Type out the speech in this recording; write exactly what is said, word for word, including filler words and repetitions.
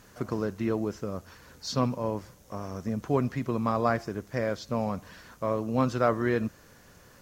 that deal with uh, some of uh, the important people in my life that have passed on. Uh, ones that I've read